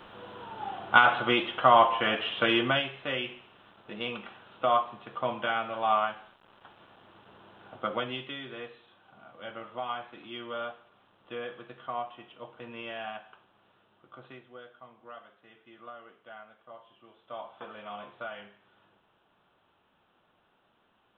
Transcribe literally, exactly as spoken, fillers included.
out of each cartridge. So you may see the ink starting to come down the line. But when you do this, I would advise that you uh, do it with the cartridge up in the air, because these work on gravity. If you lower it down, the cartridge will start filling on its own.